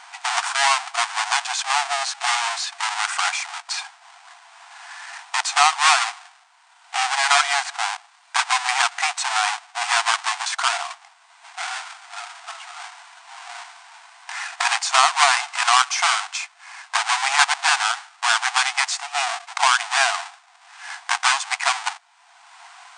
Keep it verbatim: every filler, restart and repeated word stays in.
in the form of religious movies, games, and refreshments. It's not right, even in our youth group, that when we have pizza night, we have our biggest crowd. And it's not right in our church that when we have a dinner where everybody gets to eat and party down, that those become the